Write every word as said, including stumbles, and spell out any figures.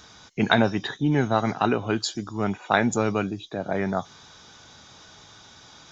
In einer Vitrine waren alle Holzfiguren fein säuberlich der Reihe nach